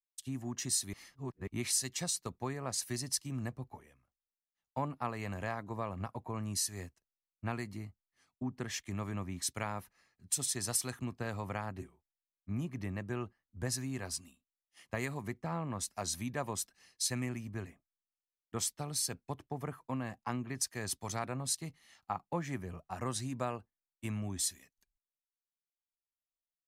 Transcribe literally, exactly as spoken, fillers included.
vůči světu, jež se často pojila s fyzickým nepokojem. On ale jen reagoval na okolní svět, na lidi, útržky novinových zpráv, co si zaslechnutého v rádiu. Nikdy nebyl bezvýrazný. Ta jeho vitálnost a zvídavost se mi líbily. Dostal se pod povrch oné anglické spořádanosti a oživil a rozhýbal i můj svět.